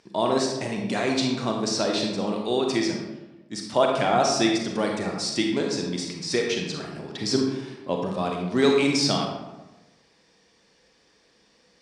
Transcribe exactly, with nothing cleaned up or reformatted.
Honest and engaging conversations on autism. This podcast seeks to break down stigmas and misconceptions around autism while providing real insight